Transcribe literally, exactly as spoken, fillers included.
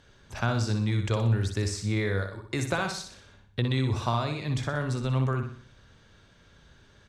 thousand new donors this year. Is that a new high in terms of the number?